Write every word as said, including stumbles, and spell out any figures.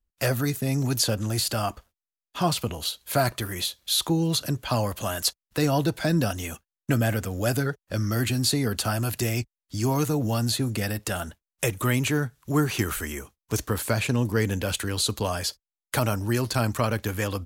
everything would suddenly stop. Hospitals, factories, schools, and power plants, they all depend on you. No matter the weather, emergency, or time of day, you're the ones who get it done. At Grainger, we're here for you with professional-grade industrial supplies. Count on real-time product availability